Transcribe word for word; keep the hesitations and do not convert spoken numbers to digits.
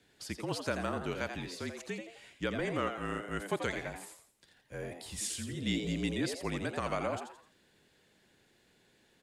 C'est constamment de rappeler ça. Écoutez, il y a même un, un, un photographe euh, qui suit les, les ministres pour les mettre en valeur.